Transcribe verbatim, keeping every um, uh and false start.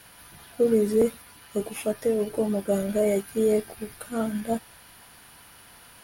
nkubizi bagufate ubwo muganga yagiye gukanda